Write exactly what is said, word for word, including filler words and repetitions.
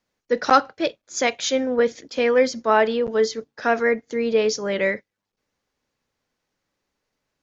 The cockpit section with Taylor's body was recovered three days later.